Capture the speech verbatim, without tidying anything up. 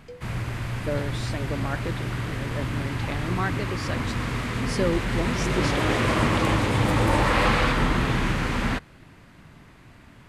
Their single market, their internal market as such. So once the